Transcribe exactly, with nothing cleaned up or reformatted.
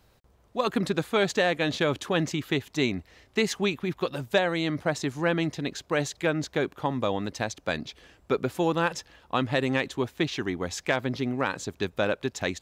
Welcome to the first airgun show of twenty fifteen. This week we've got the very impressive Remington Express gun scope combo on the test bench. But before that, I'm heading out to a fishery where scavenging rats have developed a taste